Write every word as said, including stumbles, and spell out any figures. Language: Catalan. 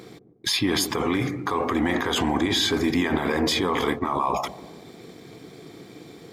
S'hi establí que el primer que es morís cediria en herència el regne a l'altre.